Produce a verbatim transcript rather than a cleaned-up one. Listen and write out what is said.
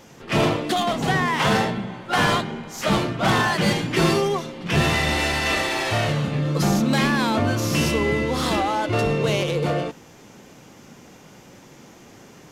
'Cause I found somebody new. A smile that's so hard to wear.